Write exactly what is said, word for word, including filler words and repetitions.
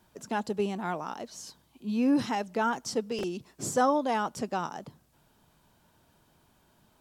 It's got to be in our lives. You have got to be sold out to God.